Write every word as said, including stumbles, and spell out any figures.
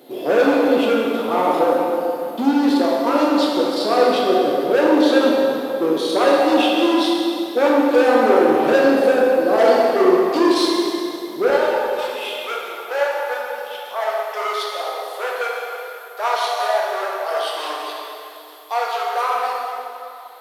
bräunlichen Tafeln diese einst bezeichnete Bronze beseitigt ist und der nun helfe Leibung ist, wird sich mit Notwendigkeit des erfüllen, dass er nur als